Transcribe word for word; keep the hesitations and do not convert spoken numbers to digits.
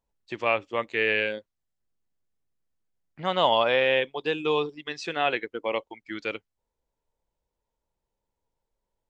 Si fa su anche... No, no, è modello tridimensionale che preparo a computer.